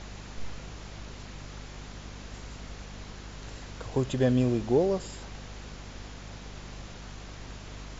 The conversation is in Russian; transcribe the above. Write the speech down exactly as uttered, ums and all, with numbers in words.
Какой у тебя милый голос!